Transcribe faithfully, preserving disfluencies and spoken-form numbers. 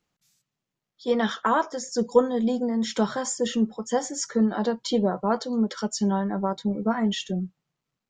Je nach Art des zugrunde liegenden stochastischen Prozesses können adaptive Erwartungen mit rationalen Erwartungen übereinstimmen.